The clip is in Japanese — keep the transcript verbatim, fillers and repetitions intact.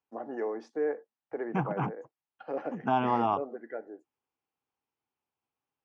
豆用意して、テレビの前で、はい、なるほど。飲んでる感じです。